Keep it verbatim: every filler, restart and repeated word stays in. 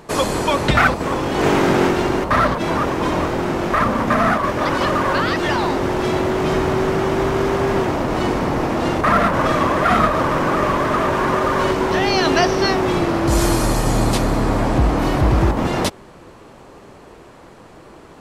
The fuck out! Damn, that's it!